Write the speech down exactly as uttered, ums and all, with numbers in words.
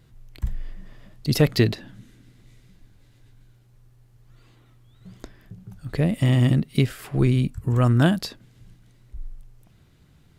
Detected. Okay, and if we run that,